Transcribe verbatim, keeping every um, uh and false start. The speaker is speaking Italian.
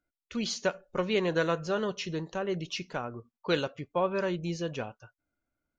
Twista proviene dalla zona occidentale di Chicago, quella più povera e disagiata.